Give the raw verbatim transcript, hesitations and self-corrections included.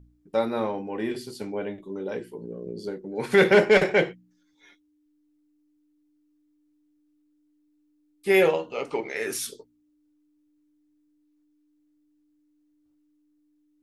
Dan a morirse, se mueren con el iPhone, ¿no? O sea, como... ¿Qué onda con eso?